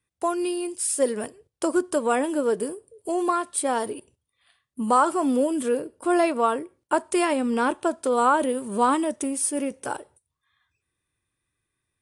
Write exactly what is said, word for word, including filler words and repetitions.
பொன்னியின் செல்வன் தொகுத்து வழங்குவது உமாச்சாரி. பாகம் மூன்று, கொலைவாள், அத்தியாயம் நாற்பத்து ஆறு, வானதி சிரித்தாள்.